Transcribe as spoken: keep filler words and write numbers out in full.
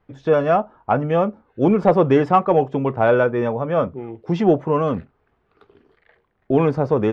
투자하냐 아니면 오늘 사서 내일 상한가 먹을 정보를 다 알아야 되냐고 하면 음. 구십오 퍼센트는 오늘 사서 내일